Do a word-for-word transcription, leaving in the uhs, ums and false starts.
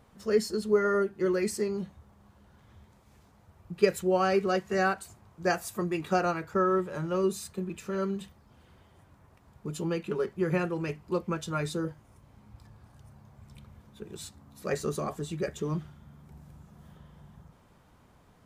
places where your lacing gets wide like that, that's from being cut on a curve, and those can be trimmed, which will make your your handle make look much nicer. So just slice those off as you get to them.